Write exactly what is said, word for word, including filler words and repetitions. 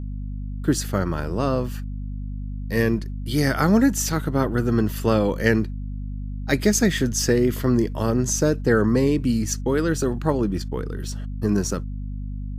Crucify My Love. And yeah, I wanted to talk about Rhythm and Flow, and I guess I should say from the onset there may be spoilers. There will probably be spoilers in this up